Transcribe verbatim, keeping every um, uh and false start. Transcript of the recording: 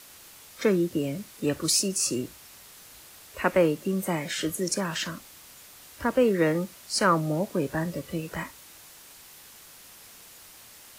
这一点也不稀奇。他被钉在十字架上，他被人像魔鬼般的对待。